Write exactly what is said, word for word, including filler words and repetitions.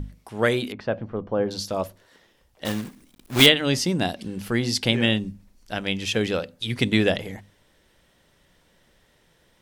great, accepting for the players and stuff. And we hadn't really seen that. And Freese came yeah. in, I mean, just shows you, like, you can do that here.